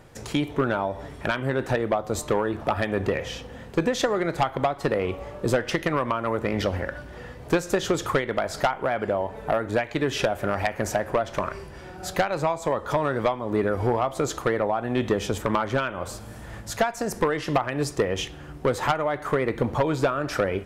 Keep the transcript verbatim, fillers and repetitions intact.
Keith Brunel, and I'm here to tell you about the story behind the dish. The dish that we're going to talk about today is our chicken romano with angel hair. This dish was created by Scott Rabideau, our executive chef in our Hackensack restaurant. Scott is also our culinary development leader who helps us create a lot of new dishes for Maggiano's. Scott's inspiration behind this dish was, how do I create a composed entree